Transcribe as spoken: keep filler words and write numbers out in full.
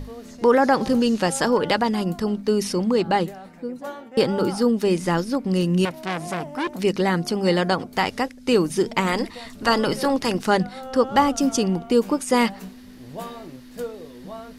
Bộ Lao động Thương binh và Xã hội đã ban hành thông tư số mười bảy hướng dẫn hiện nội dung về giáo dục nghề nghiệp và giải quyết việc làm cho người lao động tại các tiểu dự án và nội dung thành phần thuộc ba chương trình mục tiêu quốc gia.